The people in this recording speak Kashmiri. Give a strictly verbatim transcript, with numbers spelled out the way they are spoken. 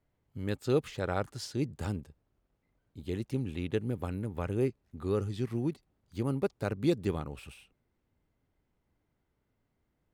مےٚ ژٲپ شرارتہٕ سۭتۍ دند ییٚلہ تم لیڈر مےٚ وننہٕ ورٲے غیر حٲضر روٗدۍ یمن بہٕ تربیت دوان اوسس۔